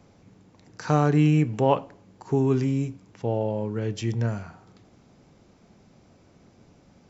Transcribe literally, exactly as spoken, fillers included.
Carli bought for Reginal